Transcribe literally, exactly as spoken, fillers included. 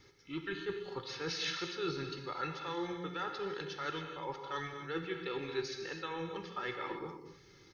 Übliche Prozessschritte sind die Beantragung, Bewertung, Entscheidung, Beauftragung, Review der umgesetzten Änderungen und Freigabe.